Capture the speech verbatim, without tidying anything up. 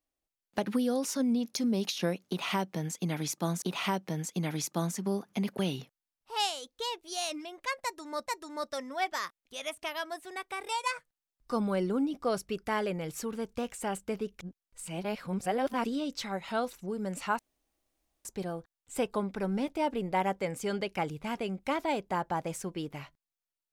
But we also need to make sure it happens in a response, it happens in a responsible and way. ¡Hey! ¡Qué bien! ¡Me encanta tu moto, tu moto nueva! ¿Quieres que hagamos una carrera? Como el único hospital en el sur de Texas dedicado a la D H R Health Women's Hospital se compromete a brindar atención de calidad en cada etapa de su vida.